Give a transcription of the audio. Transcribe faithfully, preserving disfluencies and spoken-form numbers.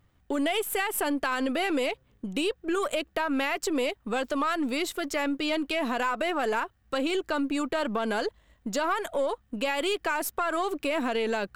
उन्नैस सए सन्तानबे मे डीप ब्लू एकटा मैचमे वर्तमान विश्व चैंपियनके हराबयवला पहिल कंप्यूटर बनल जहन ओ गैरी कास्पारोवकेँ हरेलक।